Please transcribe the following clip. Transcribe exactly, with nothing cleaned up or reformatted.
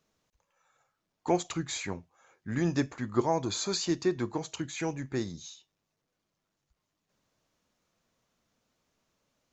Construction, l'une des plus grandes sociétés de construction du pays.